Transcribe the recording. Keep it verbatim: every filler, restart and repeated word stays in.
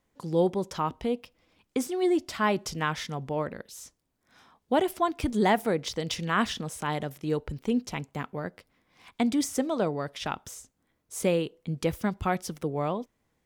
global topic isn't really tied to national borders? What if one could leverage the international side of the Open Think Tank network and do similar workshops, say in different parts of the world?